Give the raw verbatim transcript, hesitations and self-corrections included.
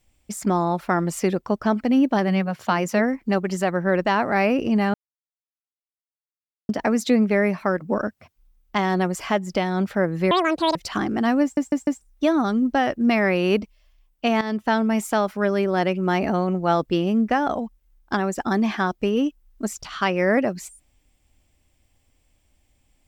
small pharmaceutical company by the name of Pfizer. Nobody's ever heard of that, right? You know, and I was doing very hard work and I was heads down for a very long period of time. And I was this, this, this young, but married, and found myself really letting my own well-being go. And I was unhappy, was tired, I was